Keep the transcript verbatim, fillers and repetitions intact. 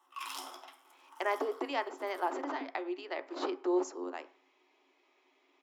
and I totally understand it lah. So that's why I really like appreciate those who like